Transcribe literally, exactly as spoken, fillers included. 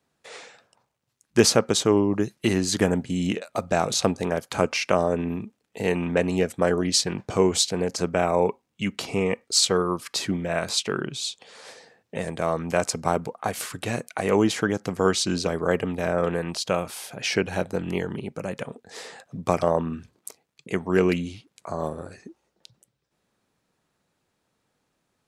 This episode is going to be about something I've touched on in many of my recent posts, and it's about you can't serve two masters. And um, that's a Bible. I forget. I always forget the verses. I write them down and stuff. I should have them near me, but I don't. But um, it really uh,